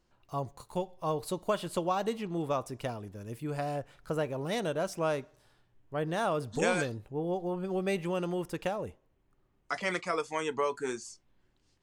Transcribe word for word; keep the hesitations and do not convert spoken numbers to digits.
Um, oh, so question. So why did you move out to Cali then? If you had, cause like Atlanta, that's like right now it's booming. Yeah. What, what what made you want to move to Cali? I came to California, bro, cause